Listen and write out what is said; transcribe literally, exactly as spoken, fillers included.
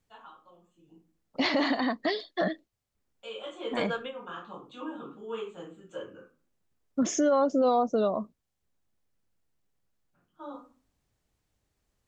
的好东西。哎、而且真哎，的没有马桶就会很不卫生，是真的。哦是哦，是哦，是哦。哦，